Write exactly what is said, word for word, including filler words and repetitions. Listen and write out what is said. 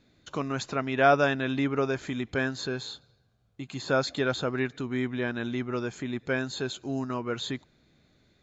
con nuestra mirada en el libro de Filipenses y quizás quieras abrir tu Biblia en el libro de Filipenses uno, versículo